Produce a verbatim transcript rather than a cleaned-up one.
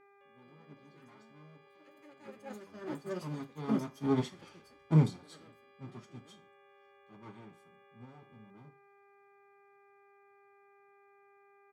Цього рішення umsetzen, unterstützen, dabei helfen, nur im Moment